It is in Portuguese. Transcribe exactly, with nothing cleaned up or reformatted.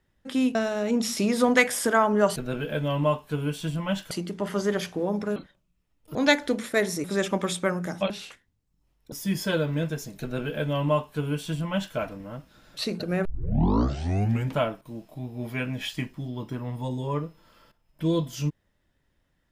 aqui ah, indeciso onde é que será o melhor Cada vez- É normal que cada vez seja mais caro. sítio para fazer as compras. Onde é que tu preferes ir fazer as compras do supermercado? Mas, sinceramente, é assim, cada vez- é normal que cada vez seja mais caro, não é? Sim, também é. Aumentar que, o que o governo estipula ter um valor, todos os